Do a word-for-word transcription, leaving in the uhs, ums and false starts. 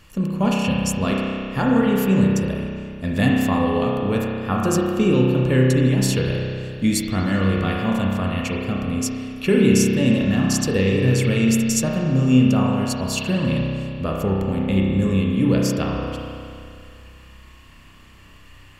Some questions like, how are you feeling today? And then follow up with, how does it feel compared to yesterday? Used primarily by health and financial companies, Curious Thing announced today it has raised seven million dollars Australian, about four point eight million U S dollars.